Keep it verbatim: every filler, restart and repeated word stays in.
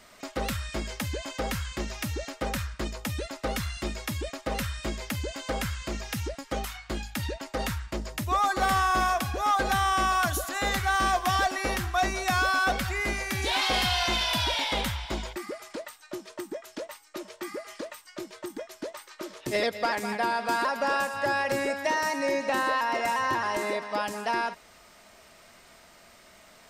ए पंडा बाबा करी तनी दया, ए पंडा